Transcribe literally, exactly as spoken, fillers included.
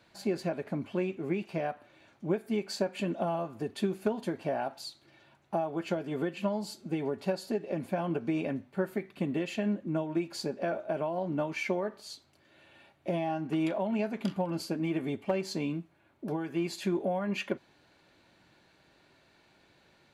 has had a complete recap with the exception of the two filter caps, uh, which are the originals. They were tested and found to be in perfect condition, no leaks at, at all, no shorts. And the only other components that needed replacing were these two orange